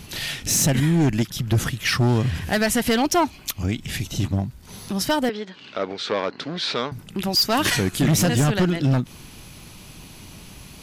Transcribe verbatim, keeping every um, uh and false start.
Salut l'équipe de Freak Show. Ah bah ça fait longtemps. Oui, effectivement. Bonsoir David. Ah bonsoir à tous. Hein. Bonsoir. Ça, ça devient un peu...